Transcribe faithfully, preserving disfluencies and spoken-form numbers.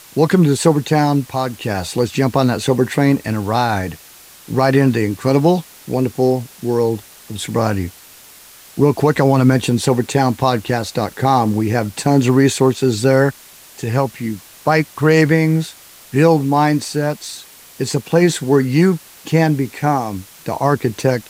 Welcome to the SoberTown podcast. Let's jump on that sober train and ride right into the incredible, wonderful world of sobriety. Real quick, I want to mention sober town podcast dot com. We have tons of resources there to help you fight cravings, build mindsets. It's a place where you can become the architect